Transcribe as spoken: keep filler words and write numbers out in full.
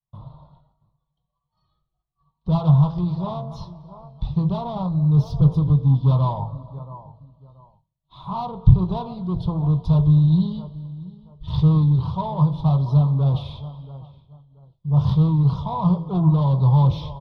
در حقیقت پدرم نسبت به دیگران. هر پدری به طور طبیعی خیرخواه فرزندش و خیرخواه اولادهاش